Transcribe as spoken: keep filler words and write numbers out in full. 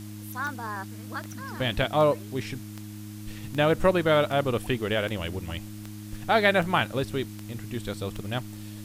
Fantastic. Oh, we should... No, we'd probably be able to figure it out anyway, wouldn't we? Okay, never mind. At least we introduced ourselves to them now.